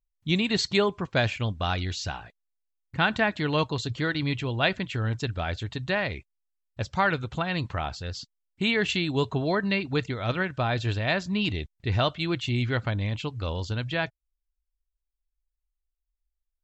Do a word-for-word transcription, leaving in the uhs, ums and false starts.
You need a skilled professional by your side. Contact your local Security Mutual life insurance advisor today. As part of the planning process, he or she will coordinate with your other advisors as needed to help you achieve your financial goals and objectives.